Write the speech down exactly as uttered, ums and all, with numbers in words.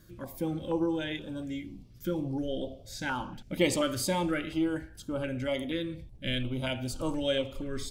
our film overlay, and then the film roll sound. Okay, so I have the sound right here. Let's go ahead and drag it in. And we have this overlay, of course,